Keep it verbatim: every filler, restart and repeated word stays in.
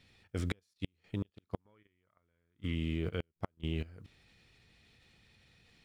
w gestii nie tylko mojej, ale i pani